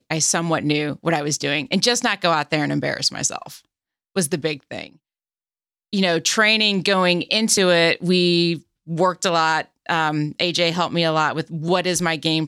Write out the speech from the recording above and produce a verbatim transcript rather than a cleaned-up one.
I somewhat knew what I was doing and just not go out there and embarrass myself was the big thing. You know, training going into it, we worked a lot. Um, A J helped me a lot with what is my game